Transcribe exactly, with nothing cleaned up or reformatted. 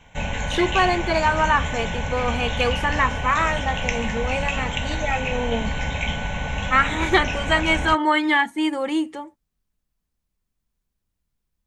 súper entregado a la fe, tipo eh, que usan la falda, que les ruedan aquí a los... Ajá, que usan esos moños así duritos.